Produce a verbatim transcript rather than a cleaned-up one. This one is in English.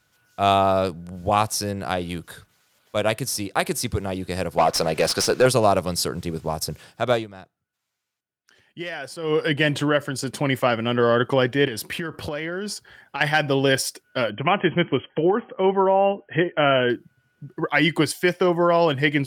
Uh, Watson, Ayuk. But I could see I could see putting Ayuk ahead of Watson, I guess, because there's a lot of uncertainty with Watson. How about you, Matt? Yeah, so again, to reference the twenty-five and under article I did as pure players, I had the list. Uh, Devontae Smith was fourth overall. Uh, Ayuk was fifth overall, and Higgins